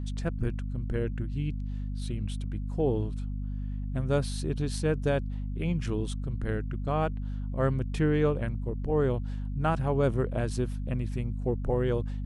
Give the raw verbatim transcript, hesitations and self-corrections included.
tepid compared to heat seems to be cold, and thus it is said that angels compared to God are material and corporeal, not however as if anything corporeal